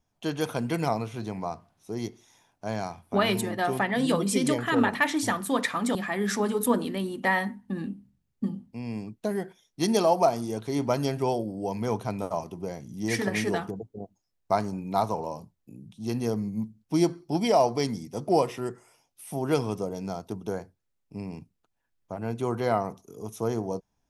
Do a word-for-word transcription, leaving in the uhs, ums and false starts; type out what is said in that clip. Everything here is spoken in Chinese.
这这很正常的事情吧。所以，哎呀，反我也觉得，正就反正有一因为这些就看吧，件事儿，他是想嗯做长久，还是说就做你那一单？嗯嗯，嗯，但是人家老板也可以完全说我没有看到，对不对？也是的，可能是的，有别的事把你拿走了，嗯人家不不必要为你的过失负任何责任呢，对不对？嗯，反正就是这样，呃所以我。